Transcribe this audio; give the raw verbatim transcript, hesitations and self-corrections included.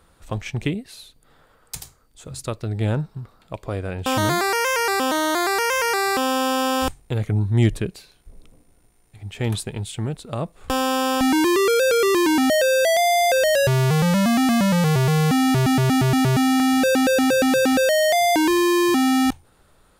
function keys. So I'll start that again. I'll play that instrument. And I can mute it. I can change the instrument up.